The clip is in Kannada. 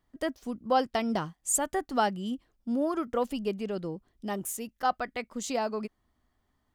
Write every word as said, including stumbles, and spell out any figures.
ಭಾರತದ್ ಫುಟ್ಬಾಲ್ ತಂಡ ಸತತ್ವಾಗಿ ಮೂರು ಟ್ರೋಫಿ ಗೆದ್ದಿರೋದು ನಂಗ್ ಸಿಕ್ಕಾಪಟ್ಟೆ ಖುಷಿ ಆಗೋಗಿದೆ.